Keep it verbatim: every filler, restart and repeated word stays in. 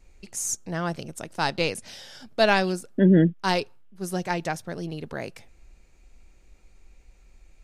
weeks. Now I think it's like five days. But I was, mm-hmm. I was like, I desperately need a break.